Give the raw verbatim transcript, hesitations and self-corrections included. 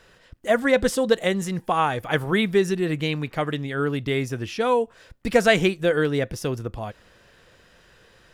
Every episode that ends in five, I've revisited a game we covered in the early days of the show because I hate the early episodes of the pod.